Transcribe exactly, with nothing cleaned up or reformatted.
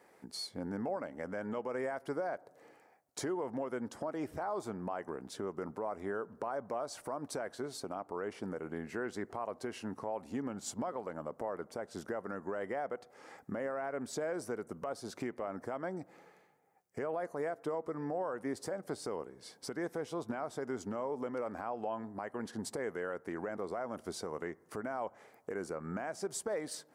It's in the morning, and then nobody after that. Two of more than twenty thousand migrants who have been brought here by bus from Texas, an operation that a New Jersey politician called human smuggling on the part of Texas Governor Greg Abbott. Mayor Adams says that if the buses keep on coming, he'll likely have to open more of these tent facilities. City officials now say there's no limit on how long migrants can stay there at the Randall's Island facility. For now, it is a massive space